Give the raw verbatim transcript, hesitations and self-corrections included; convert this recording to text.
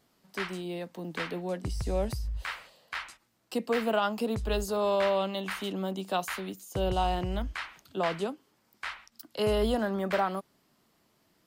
di appunto The World is Yours, che poi verrà anche ripreso nel film di Kassovitz, La Haine, l'odio. E io nel mio brano